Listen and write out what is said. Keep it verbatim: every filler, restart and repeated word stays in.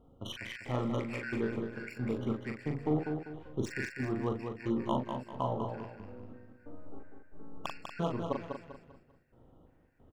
How much you're looking for is with what you all